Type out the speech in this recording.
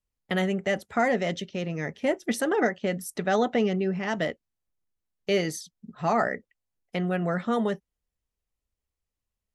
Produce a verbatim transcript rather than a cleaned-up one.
And I think that's part of educating our kids. For some of our kids, developing a new habit is hard. And when we're home with